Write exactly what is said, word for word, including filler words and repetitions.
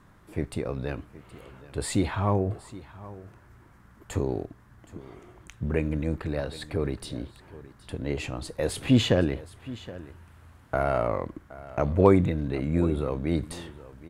fifty of them, to see how to bring nuclear security to nations, especially uh, avoiding the use of it